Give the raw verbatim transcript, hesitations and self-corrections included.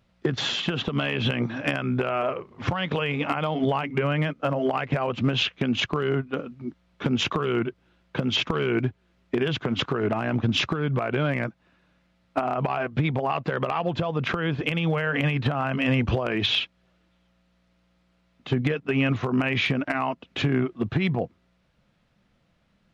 It's just amazing. And uh, frankly, I don't like doing it. I don't like how it's misconstrued, uh, construed, construed. It is construed. I am construed by doing it uh, by people out there. But I will tell the truth anywhere, anytime, any place to get the information out to the people.